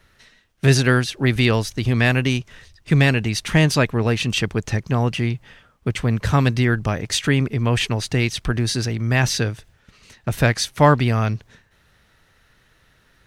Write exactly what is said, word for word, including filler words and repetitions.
Visitors reveals the humanity humanity's trance-like relationship with technology, which when commandeered by extreme emotional states produces a massive effects far beyond